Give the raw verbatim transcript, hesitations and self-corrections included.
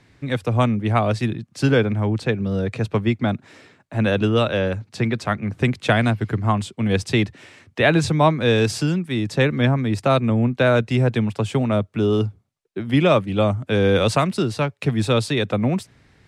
efterhånden. Vi har også i, tidligere i den her udtale med Kasper Wigman. Han er leder af tænketanken Think China ved Københavns Universitet. Det er lidt som om, øh, siden vi talte med ham i starten af ugen, der er de her demonstrationer blevet vildere og vildere. Øh, og samtidig så kan vi så se, at der er nogle